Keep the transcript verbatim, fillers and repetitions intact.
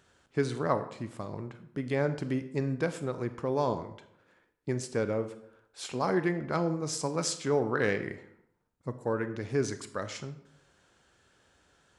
His route, he found, began to be indefinitely prolonged, instead of sliding down the celestial ray, according to his expression.